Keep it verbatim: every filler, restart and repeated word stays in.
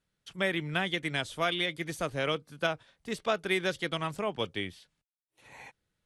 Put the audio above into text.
μεριμνά για την ασφάλεια και τη σταθερότητα της πατρίδας και των ανθρώπων της.